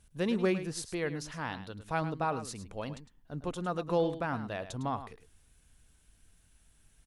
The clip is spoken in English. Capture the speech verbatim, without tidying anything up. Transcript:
Then he weighed the spear in his hand and found the balancing point and put another gold band there to mark it.